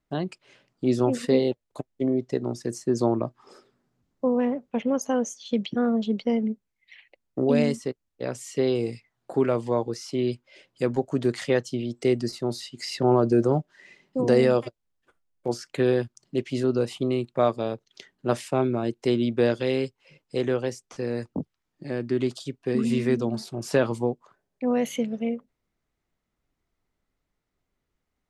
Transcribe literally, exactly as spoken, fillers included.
cinq, ils ont Mhm. fait continuité dans cette saison-là. Ouais, franchement, ça aussi, j'ai bien, j'ai bien aimé. Ouais, Et c'est assez cool à voir aussi. Il y a beaucoup de créativité, de science-fiction là-dedans. ouais, D'ailleurs, je pense que l'épisode a fini par euh, la femme a été libérée et le reste euh, euh, de l'équipe euh, vivait dans son cerveau. ouais, c'est vrai.